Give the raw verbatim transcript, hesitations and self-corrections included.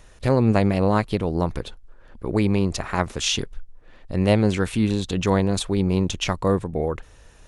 Tell them they may like it or lump it, but we mean to have the ship, and them as refuses to join us we mean to chuck overboard.